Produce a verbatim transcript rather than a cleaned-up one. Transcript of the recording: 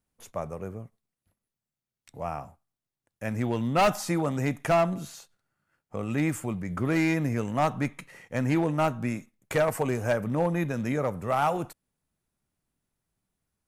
by the river. Wow. And he will not see when the heat comes. Her leaf will be green. He'll not be, and he will not be careful. He'll have no need in the year of drought.